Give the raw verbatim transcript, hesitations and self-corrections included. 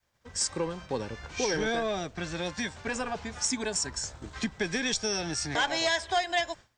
Скромен подарък. Що? Презерватив? Презерватив, сигурен секс. Ти педери ще да не си не. Абе, аз той им рекох.